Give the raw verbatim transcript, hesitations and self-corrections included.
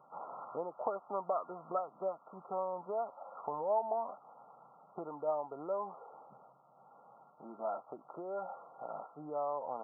Any question about this Blackjack two-tone jack from Walmart, hit them down below. You guys take care. I'll see y'all on